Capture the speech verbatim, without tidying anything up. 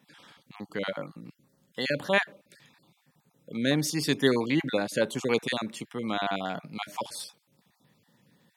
Donc, euh, et après, même si c'était horrible, ça a toujours été un petit peu ma, ma force.